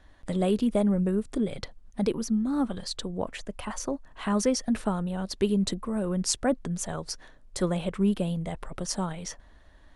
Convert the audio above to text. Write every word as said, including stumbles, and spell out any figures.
The lady then removed the lid, and it was marvellous to watch the castle, houses and farmyards begin to grow and spread themselves till they had regained their proper size.